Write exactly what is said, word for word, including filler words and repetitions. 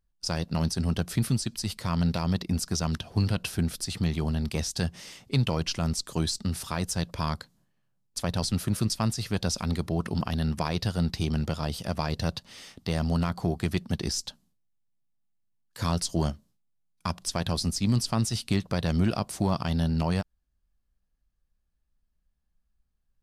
Seit neunzehnhundertfünfundsiebzig kamen damit insgesamt hundertfünfzig Millionen Gäste in Deutschlands größten Freizeitpark. zweitausendfünfundzwanzig wird das Angebot um einen weiteren Themenbereich erweitert, der Monaco gewidmet ist. Karlsruhe. Ab zweitausendsiebenundzwanzig gilt bei der Müllabfuhr eine neue